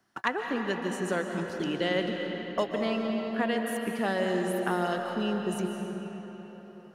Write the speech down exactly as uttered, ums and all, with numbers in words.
I don't think that this is our completed opening credits because uh, Queen Busy